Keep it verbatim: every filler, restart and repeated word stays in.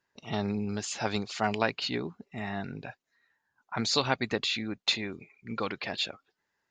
and miss having a friend like you, and I'm so happy that you two go to catch up.